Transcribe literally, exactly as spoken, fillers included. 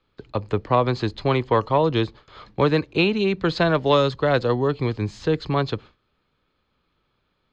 of the province's twenty-four colleges, more than eighty-eight percent of Loyalist grads are working within six months of